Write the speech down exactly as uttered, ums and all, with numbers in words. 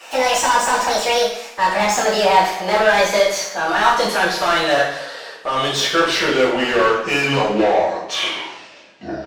Familiar song, Psalm twenty-three. Uh, perhaps some of you have memorized it. Um, I oftentimes find that um, in Scripture that we are in a lot.